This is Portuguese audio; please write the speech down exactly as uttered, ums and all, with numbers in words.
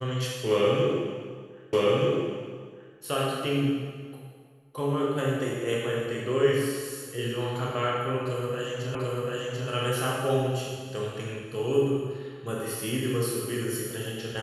Realmente quando, quando, só que tem, como é quarenta e é quarenta e dois, eles vão acabar colocando pra gente, colocando pra gente atravessar a ponte. Então tem todo uma descida e uma subida assim pra gente